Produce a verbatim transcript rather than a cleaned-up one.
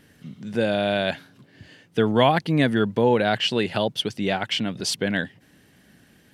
the the rocking of your boat actually helps with the action of the spinner.